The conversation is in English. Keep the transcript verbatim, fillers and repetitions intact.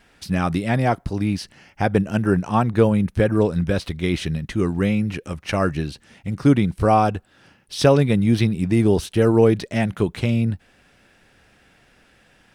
Now, the Antioch police have been under an ongoing federal investigation into a range of charges, including fraud, selling and using illegal steroids and cocaine,